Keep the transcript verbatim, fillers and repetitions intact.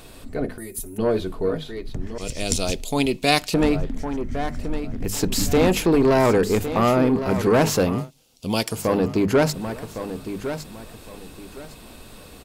Going to create some noise, of course. Create some noise. But as I point it back to me, I point it back to me, it's substantially louder if I'm addressing the microphone at the address. The microphone at the address.